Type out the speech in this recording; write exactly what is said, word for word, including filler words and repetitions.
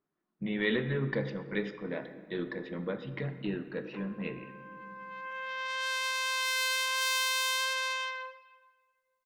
Niveles de educación preescolar: educación básica y educación media.